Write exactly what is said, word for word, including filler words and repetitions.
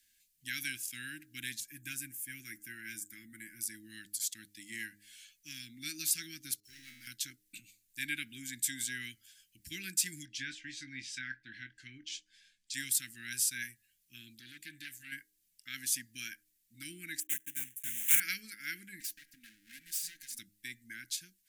Yeah, they're third, but it it doesn't feel like they're as dominant as they were to start the year. Um, let, let's talk about this Portland matchup. They ended up losing two zero. A Portland team who just recently sacked their head coach, Gio Savarese. Um, they're looking different, obviously, but no one expected them to. I, I, was, I wouldn't expect them to win necessarily because it's a big matchup.